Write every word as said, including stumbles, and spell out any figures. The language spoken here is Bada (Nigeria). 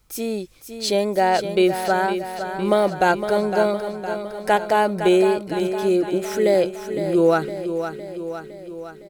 Ti Tchenga Befa Ma Bakangan Kaka Be Like Oufle Yoa.